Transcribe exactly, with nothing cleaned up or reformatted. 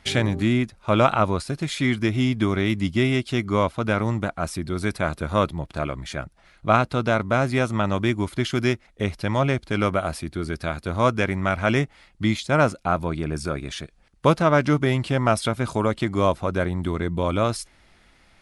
شنیدید؟ حالا اواسط شیردهی دوره دیگه‌ایه که گاوها در اون به اسیدوز تحت حاد مبتلا میشن و حتی در بعضی از منابع گفته شده احتمال ابتلا به اسیدوز تحت حاد در این مرحله بیشتر از اوایل زایشه. با توجه به اینکه مصرف خوراک گاوها در این دوره بالاست،